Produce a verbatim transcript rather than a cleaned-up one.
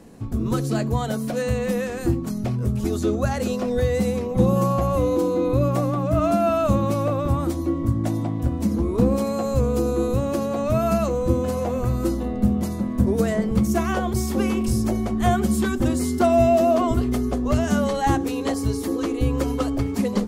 Much like one affair kills a wedding ring. Whoa, whoa. When time speaks and the truth is told, well, happiness is fleeting, but can